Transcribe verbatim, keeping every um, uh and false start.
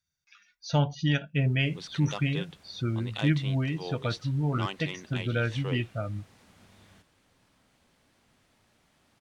Sentir, aimer, souffrir, se dévouer sera toujours le texte de la vie des femmes.